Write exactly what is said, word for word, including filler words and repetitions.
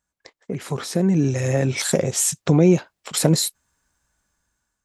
الفرسان ال الخ الستمية فرسان الس